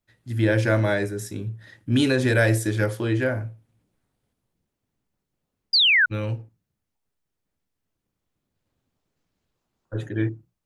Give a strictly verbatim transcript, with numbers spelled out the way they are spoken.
De viajar mais, assim. Minas Gerais, você já foi já? Não? Pode crer.